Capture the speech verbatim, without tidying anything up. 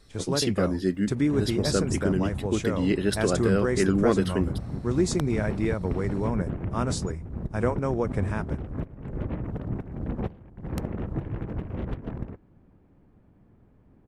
aussi par des élus responsables économiques, hôteliers, restaurateurs et loin d'être une mode. Releasing the idea of a way to own it, honestly, I don't know what can happen.